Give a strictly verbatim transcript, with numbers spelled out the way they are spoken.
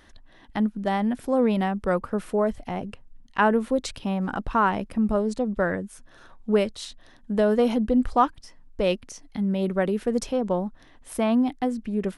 and then Florina broke her fourth egg, out of which came a pie composed of birds, which, though they had been plucked, baked, and made ready for the table, sang as beautifully